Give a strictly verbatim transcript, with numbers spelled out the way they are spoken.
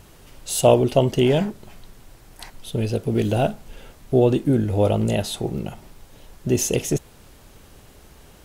Sabeltanntigeren, som vi ser på bildet her, og de ullhårede neshornene. Disse eksisterer